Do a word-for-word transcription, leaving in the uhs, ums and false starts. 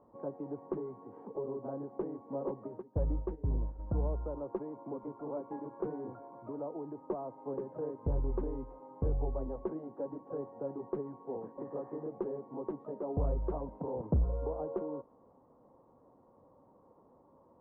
Katile fake, oro dans le fake, marobi c'est qualité. Toi ça la fake, moi qui toi t'es le fake. Doula ou le fast for the tracks that you make. Pay for banya Africa, the tracks that you pay for. It's like in the back, moi qui check out where I come from. But I choose